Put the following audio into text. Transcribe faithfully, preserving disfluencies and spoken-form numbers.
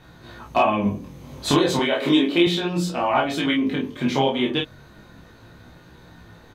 Um, so yeah, so we got communications. Uh, obviously, we can c control via